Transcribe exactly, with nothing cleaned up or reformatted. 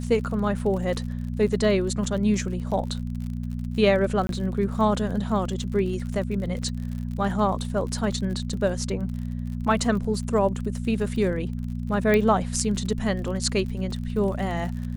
thick on my forehead, though the day was not unusually hot. The air of London grew harder and harder to breathe with every minute. My heart felt tightened to bursting. My temples throbbed with fever fury. My very life seemed to depend on escaping into pure air,